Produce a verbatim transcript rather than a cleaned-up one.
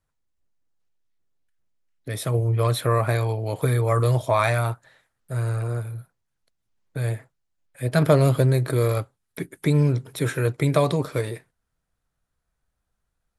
对，像羽毛球儿还有我会玩轮滑呀，嗯、对，哎，单排轮和那个冰冰就是冰刀都可以。